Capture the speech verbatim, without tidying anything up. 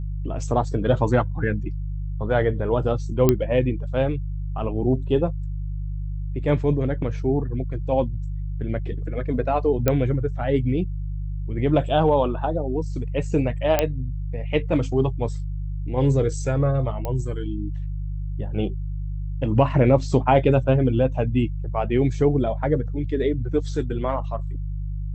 لا الصراحه اسكندريه فظيعه في الحاجات دي، فظيعه جدا. الوقت بس الجو يبقى هادي انت فاهم، على الغروب كده. في كام فندق هناك مشهور ممكن تقعد في المكان في الاماكن بتاعته قدام من غير ما تدفع اي جنيه، وتجيب لك قهوه ولا حاجه، وبص بتحس انك قاعد في حته مش موجوده في مصر. منظر السماء مع منظر ال... يعني البحر نفسه حاجه كده فاهم، اللي هي تهديك بعد يوم شغل او حاجه، بتكون كده ايه بتفصل بالمعنى الحرفي.